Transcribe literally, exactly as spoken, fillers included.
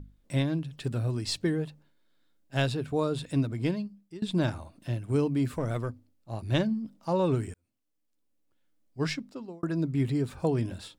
and to the Holy Spirit, as it was in the beginning, is now, and will be forever. Amen. Alleluia. Worship the Lord in the beauty of holiness.